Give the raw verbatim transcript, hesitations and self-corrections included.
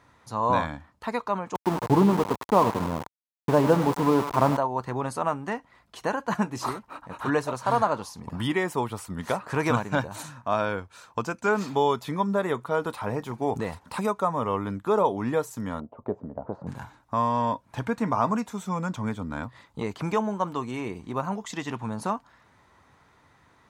네. 타격감을 조금 고르는 것도 필요하거든요. 제가 이런 모습을 바란다고 대본에 써놨는데 기다렸다는 듯이 볼넷으로 살아나가줬습니다. 미래에서 오셨습니까? 그러게 말입니다. 아유, 어쨌든 뭐 징검다리 역할도 잘 해주고 네. 타격감을 얼른 끌어올렸으면 좋겠습니다. 그렇습니다. 어, 대표팀 마무리 투수는 정해졌나요? 예, 김경문 감독이 이번 한국 시리즈를 보면서